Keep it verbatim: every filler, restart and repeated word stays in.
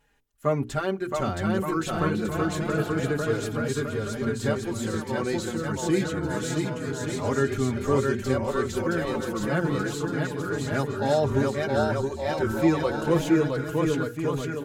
From time to time, time the first president, first president adjusted temple ceremonies and procedures in order to improve the temple experience for members and help all who enter to feel a closer, closer, closer.